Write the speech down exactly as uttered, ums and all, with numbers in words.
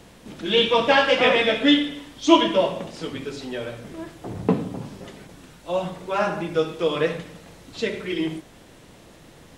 L'importante è che venga qui subito. Subito, signore. Oh, guardi, dottore, c'è qui l'infermiera.